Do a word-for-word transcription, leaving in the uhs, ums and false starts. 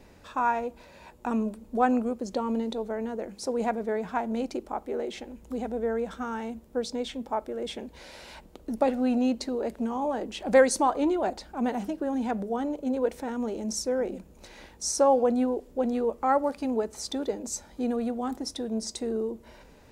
high, um, one group is dominant over another. So we have a very high Métis population. We have a very high First Nation population. But we need to acknowledge a very small Inuit. I mean, I think we only have one Inuit family in Surrey. So when you, when you are working with students, you know, you want the students to